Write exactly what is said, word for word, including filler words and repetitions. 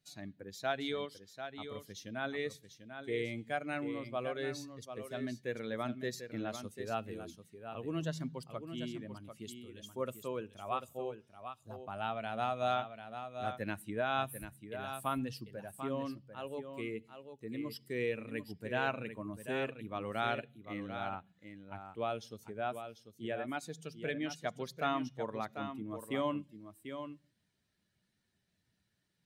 a empresarios, a, empresarios, a, profesionales, a profesionales que encarnan que unos valores unos especialmente valores relevantes especialmente en la sociedad de la sociedad. Algunos ya se han puesto aquí de manifiesto: el esfuerzo, el trabajo, el trabajo, la palabra dada, la tenacidad, la tenacidad, el afán de superación, algo que algo que tenemos que recuperar, reconocer y valorar en la, en la actual sociedad. Actual sociedad. Y además estos y premios además que apuestan por la continuación, por la continuación